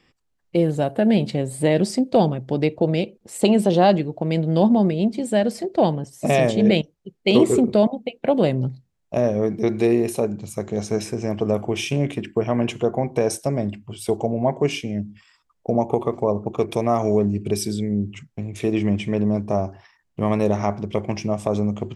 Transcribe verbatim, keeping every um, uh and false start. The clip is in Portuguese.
Exatamente, é zero sintoma, é poder comer, sem exagerar, digo, comendo normalmente, zero sintomas, se sentir É, bem. Se tem eu, eu- sintoma, tem problema. é, eu, eu dei essa, essa, essa- esse exemplo da coxinha, que, tipo, realmente é o que acontece também. Tipo, se eu como uma coxinha com uma Coca-Cola, porque eu tô na rua ali, preciso, me, tipo, infelizmente, me alimentar de uma maneira rápida para continuar fazendo o que eu